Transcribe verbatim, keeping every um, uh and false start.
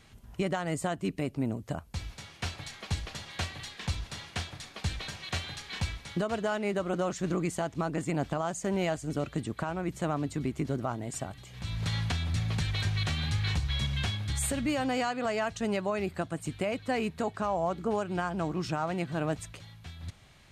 jedanaest sati i pet minuta. Dobar dan i dobrodošli u drugi sat magazina Talasanje. Ja sam Zorka Đukanovića, vama ću biti do dvanaest sati. Srbija najavila jačanje vojnih kapaciteta i to kao odgovor na naoružavanje Hrvatske.